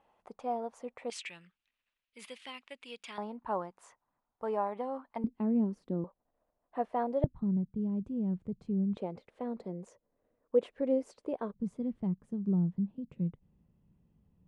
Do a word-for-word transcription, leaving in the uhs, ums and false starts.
the tale of Sir Tristram is the fact that the Italian poets, Boiardo and Ariosto, have founded upon it the idea of the two enchanted fountains, which produced the opposite effects of love and hatred.